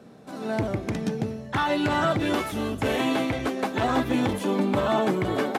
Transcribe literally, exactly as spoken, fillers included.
Love you. I love you today, love you tomorrow.